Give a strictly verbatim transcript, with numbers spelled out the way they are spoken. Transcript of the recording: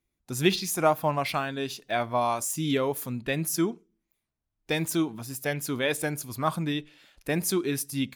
Das Wichtigste davon wahrscheinlich, er war C E O von Dentsu. Dentsu, was ist Dentsu? Wer ist Dentsu? Was machen die? Dentsu ist die